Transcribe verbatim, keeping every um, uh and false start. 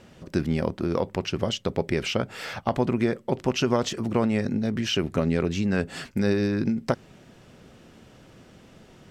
aktywnie od, odpoczywać, to po pierwsze, a po drugie odpoczywać w gronie najbliższych, w gronie rodziny. Tak